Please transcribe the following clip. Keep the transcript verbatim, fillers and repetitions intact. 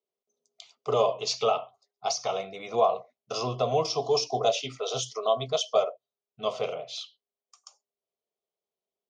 Però, és clar, a escala individual, resulta molt sucós cobrar xifres astronòmiques per no fer res.